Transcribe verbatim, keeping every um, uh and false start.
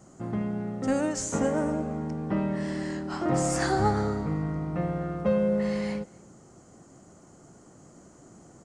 둘 수 없어.